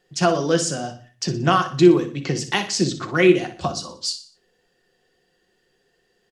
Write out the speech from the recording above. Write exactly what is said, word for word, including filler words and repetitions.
tell Alyssa to not do it because X is great at puzzles.